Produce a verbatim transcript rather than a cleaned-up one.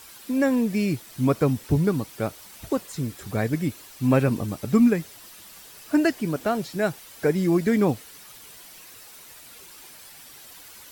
ꯅꯪꯗꯤ ꯃꯇꯝ ꯄꯨꯝꯅꯃꯛꯇ ꯄꯣꯠꯁꯤꯡ ꯊꯨꯒꯥꯏꯕꯒꯤ ꯃꯔꯝ ꯑꯃ ꯑꯗꯨꯝ ꯂꯩ꯫ ꯍꯟꯗꯛꯀꯤ ꯃꯇꯥꯡꯁꯤꯅ ꯀꯔꯤ ꯑꯣꯏꯗꯣꯏꯅꯣ?